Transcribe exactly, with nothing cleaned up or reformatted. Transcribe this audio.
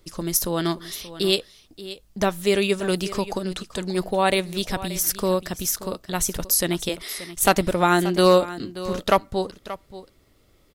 di come sono, e E davvero io ve lo dico con tutto il mio cuore, vi capisco, capisco la situazione che state provando. Purtroppo